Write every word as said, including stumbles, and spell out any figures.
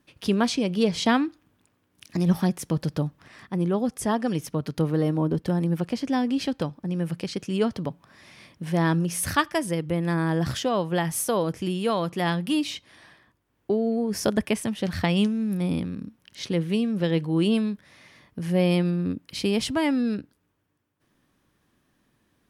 כי מה שיגיע שם, אני לא יכולה לצפות אותו. אני לא רוצה גם לצפות אותו ולעמוד אותו, אני מבקשת להרגיש אותו, אני מבקשת להיות בו. והמשחק הזה בין הלחשוב, לעשות, להיות, להרגיש, הוא סוד הקסם של חיים שלווים ורגועים, ושיש בהם